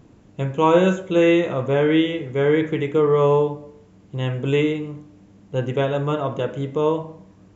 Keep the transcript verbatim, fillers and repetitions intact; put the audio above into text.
employers play a very very critical role in enabling the development of their people